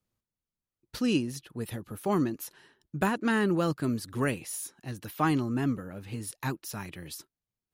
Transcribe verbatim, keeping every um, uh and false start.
Pleased with her performance, Batman welcomes Grace as the final member of his Outsiders.